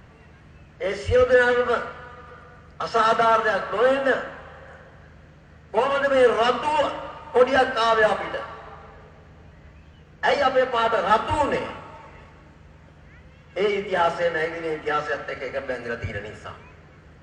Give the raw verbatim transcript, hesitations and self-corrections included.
ඒ සියලු දෙනාම අසාධාරණයක් නොවෙන්න කොහොමද මේ රතු කොඩියක් ආවේ අපිට? ඇයි අපේ පාට රතු උනේ? ඒ ඉතිහාසයේ නැගිනේ ඉතිහාසයත් එක්ක එක බැඳලා තියෙන නිසා.